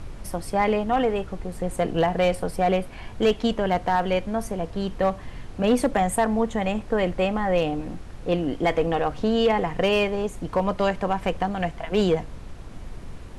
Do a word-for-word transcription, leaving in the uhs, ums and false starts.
sociales, no le dejo que use las redes sociales, le quito la tablet, no se la quito. Me hizo pensar mucho en esto del tema de el, la tecnología, las redes y cómo todo esto va afectando nuestra vida.